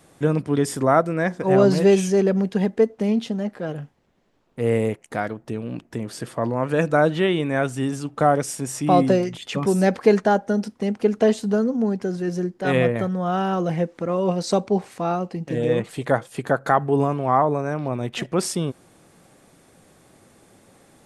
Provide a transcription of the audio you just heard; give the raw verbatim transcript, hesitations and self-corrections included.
olhando por esse lado, né? Ou às vezes Realmente. ele é muito repetente, né, cara? É, cara, tem um, tem, você fala uma verdade aí, né? Às vezes o cara se, Falta, se tipo, não é porque ele tá há tanto tempo que ele tá estudando muito. Às vezes ele tá é, matando aula, reprova, só por falta, é, entendeu? fica, fica cabulando aula, né, mano? Aí tipo assim,